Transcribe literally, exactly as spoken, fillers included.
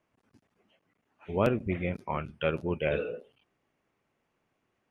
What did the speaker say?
Work began on "Turbo Dash".